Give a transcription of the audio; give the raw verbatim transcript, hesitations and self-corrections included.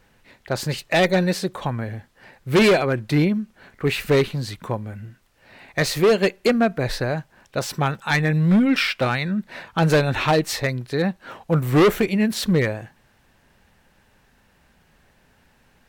dass nicht Ärgernisse komme, wehe aber dem, durch welchen sie kommen. Es wäre immer besser, dass man einen Mühlstein an seinen Hals hängte und würfe ihn ins Meer.